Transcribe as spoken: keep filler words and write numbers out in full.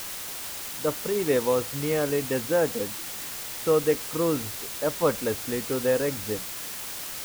The freeway was nearly deserted, so they cruised effortlessly to their exit.